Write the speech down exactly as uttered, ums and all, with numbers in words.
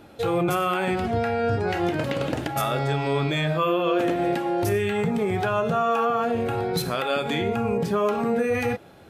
শোনায় আজ মনে হয় এই নিরালায় সারাদিন ছন্দে